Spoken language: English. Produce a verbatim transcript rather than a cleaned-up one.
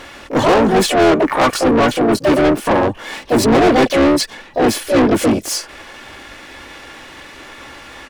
The whole history of the Croxley Marshal was given in full, his many victories and his few defeats.